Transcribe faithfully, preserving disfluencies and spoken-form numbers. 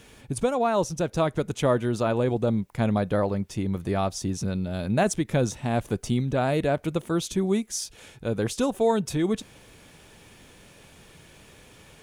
It's been a while since I've talked about the Chargers. I labeled them kind of my darling team of the offseason, uh, and that's because half the team died after the first two weeks. Uh, they're still four and two, which